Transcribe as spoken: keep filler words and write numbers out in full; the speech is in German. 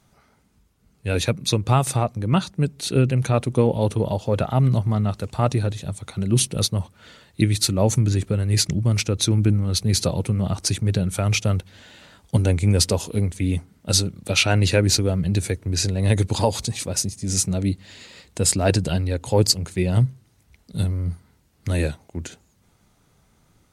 Ja, ich habe so ein paar Fahrten gemacht mit äh, dem Car to Go Auto, auch heute Abend nochmal nach der Party hatte ich einfach keine Lust, erst noch ewig zu laufen, bis ich bei der nächsten U-Bahn-Station bin, wo das nächste Auto nur achtzig Meter entfernt stand. Und dann ging das doch irgendwie, also wahrscheinlich habe ich sogar im Endeffekt ein bisschen länger gebraucht. Ich weiß nicht, dieses Navi, das leitet einen ja kreuz und quer. Ähm, naja, gut.